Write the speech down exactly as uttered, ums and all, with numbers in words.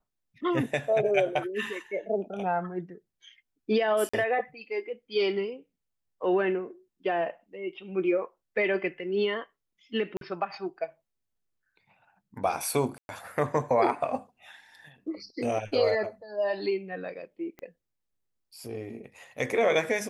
Pero bueno, yo sé que ronronaba muy duro. Y a otra Sí. gatica que tiene, o bueno, ya de hecho murió, pero que tenía, le puso bazooka. Bazooka. Wow. Y Claro, era bueno. toda linda la gatica. Sí. Es que la verdad es que